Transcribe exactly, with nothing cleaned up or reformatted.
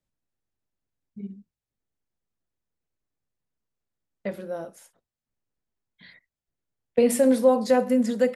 Sim. É verdade. Pensamos logo já dentro da